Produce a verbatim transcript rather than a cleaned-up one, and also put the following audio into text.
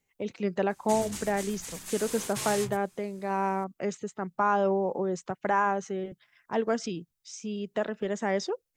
el cliente la compra, listo, quiero que esta falda tenga este estampado o esta frase, algo así. ¿Si te refieres a eso?